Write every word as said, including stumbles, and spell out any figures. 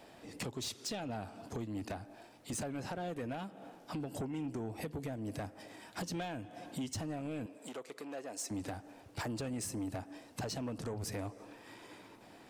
결코 쉽지 않아 보입니다. 이 삶을 살아야 되나 한번 고민도 해보게 합니다. 하지만 이 찬양은 이렇게 끝나지 않습니다. 반전이 있습니다. 다시 한번 들어보세요.